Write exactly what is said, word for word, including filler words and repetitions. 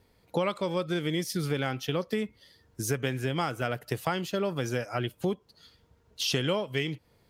כל הכבוד לויניסיוס ולאנצ'לוטי, זה בנזמה, זה על הכתפיים שלו, וזה אליפות שלו, ואם